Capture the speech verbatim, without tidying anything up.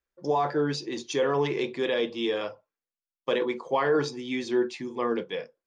blockers is generally a good idea, but it requires the user to learn a bit.